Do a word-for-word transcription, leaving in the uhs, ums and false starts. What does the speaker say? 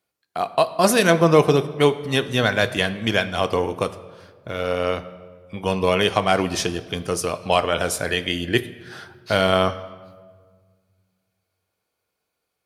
Azért nem gondolkodok, jó, nyilván lehet ilyen mi lenne, ha dolgokat ö, gondolni, ha már úgyis egyébként az a Marvelhez eléggé illik. Ö,